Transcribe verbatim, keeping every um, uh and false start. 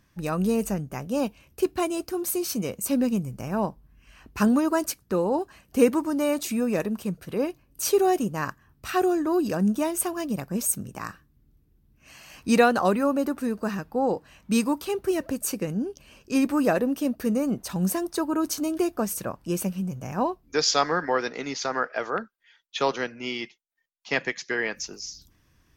명예의 전당의 티파니 톰슨 씨는 설명했는데요. 박물관 측도 대부분의 주요 여름 캠프를 칠월이나 팔월로 연기한 상황이라고 했습니다. 이런 어려움에도 불구하고 미국 캠프협회 측은 일부 여름 캠프는 정상적으로 진행될 것으로 예상했는데요. This summer, more than any summer ever, children need camp experiences.